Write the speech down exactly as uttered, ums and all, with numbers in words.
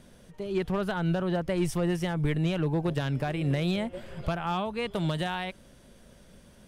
ये थोड़ा सा अंदर हो जाता है, इस वजह से यहाँ भीड़ नहीं है, लोगों को जानकारी नहीं है, पर आओगे तो मज़ा आए।